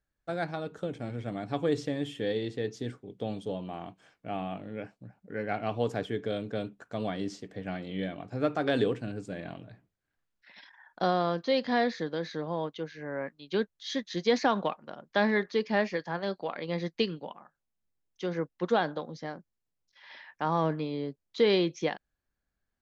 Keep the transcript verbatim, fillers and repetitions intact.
大概他的课程是什么？他会先学一些基础动作吗？然然然然后才去跟跟钢管一起配上音乐吗？他的大概流程是怎样的？呃，最开始的时候就是你就是直接上管儿的，但是最开始它那个管儿应该是定管儿，就是不转动先。然后你最简